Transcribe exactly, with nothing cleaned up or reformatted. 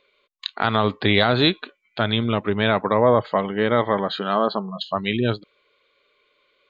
En el Triàsic tenim la primera prova de falgueres relacionades amb les famílies de.